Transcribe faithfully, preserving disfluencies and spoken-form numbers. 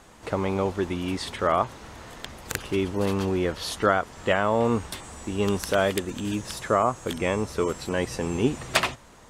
coming over the eaves trough. The cabling we have strapped down the inside of the eaves trough again, so it's nice and neat.